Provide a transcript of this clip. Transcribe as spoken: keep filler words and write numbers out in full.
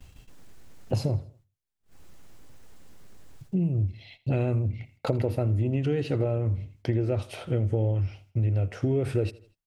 Achso. Hm. Ähm, kommt drauf an, wie niedrig, aber wie gesagt, irgendwo in die Natur, vielleicht